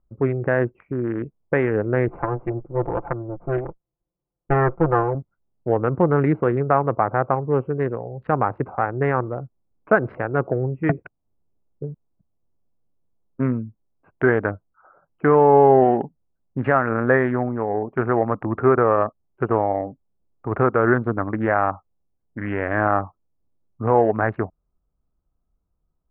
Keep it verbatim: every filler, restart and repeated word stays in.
不应该去被人类强行剥夺他们的自由，就是不能，我们不能理所应当的把它当做是那种像马戏团那样的赚钱的工具。嗯，对的，就你像人类拥有就是我们独特的这种独特的认知能力啊、语言啊，然后我们还喜欢